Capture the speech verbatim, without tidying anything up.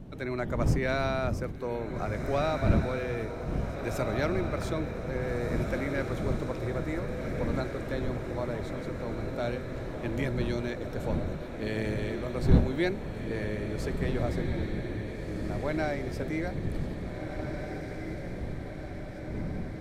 Tener una capacidad, ¿cierto?, adecuada para poder desarrollar una inversión eh, en esta línea de presupuesto participativo. Por lo tanto, este año hemos tomado la decisión, ¿cierto?, de aumentar en diez millones este fondo. Eh, lo han recibido muy bien, eh, yo sé que ellos hacen una buena iniciativa.